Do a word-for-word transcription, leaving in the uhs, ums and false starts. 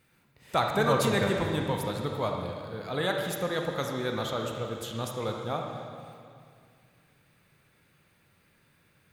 Tak, ten odcinek nie powinien powstać, dokładnie. Ale jak historia pokazuje, nasza już prawie trzynastoletnia,